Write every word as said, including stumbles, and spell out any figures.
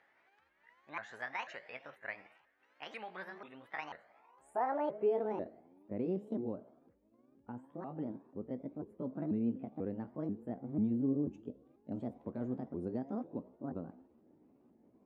Наша задача это устранить. Каким образом будем устранять? Самое первое, скорее всего, ослаблен вот этот вот стопорный винт, который находится внизу ручки. Я вам сейчас покажу такую заготовку. Вот она.